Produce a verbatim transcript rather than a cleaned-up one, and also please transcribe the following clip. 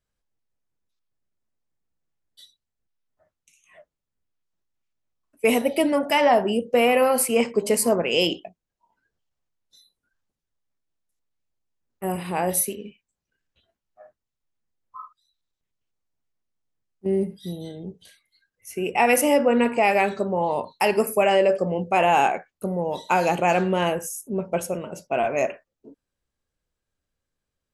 Fíjate que nunca la vi, pero sí escuché sobre ella. Ajá, sí. Ujú. Sí, a veces es bueno que hagan como algo fuera de lo común para como agarrar más, más personas para ver.